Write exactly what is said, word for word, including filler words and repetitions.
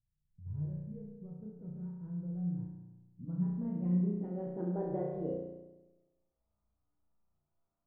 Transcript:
भारतीय स्वतन्त्रता आन्दोलनमा महात्मा गान्धीसँग सम्बद्ध थिए।